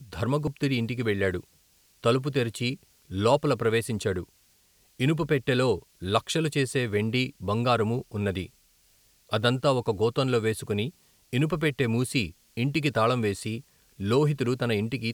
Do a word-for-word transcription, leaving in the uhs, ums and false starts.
ధర్మగుప్తుడి ఇంటికి వెళ్ళాడు. తలుపు తెరిచి లోపల ప్రవేశించాడు. ఇనుప పెట్టెలో లక్షలు చేసే వెండి, బంగారమూ ఉన్నది. అదంతా ఒక గోతంలో వేసుకుని ఇనుపపెట్టె మూసి ఇంటికి తాళంవేసి, లోహితుడు తన ఇంటికి